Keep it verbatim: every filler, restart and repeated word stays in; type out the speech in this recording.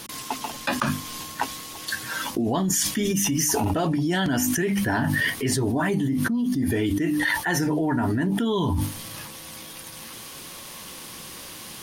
One species, Babiana stricta, is widely cultivated as an ornamental.